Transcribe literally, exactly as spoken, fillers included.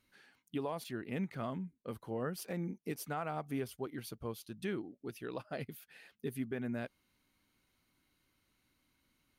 You lost your income, of course, and it's not obvious what you're supposed to do with your life if you've been in that